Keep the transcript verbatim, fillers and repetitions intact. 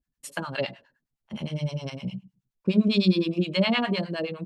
Stare. Ehm, quindi l'idea di andare in un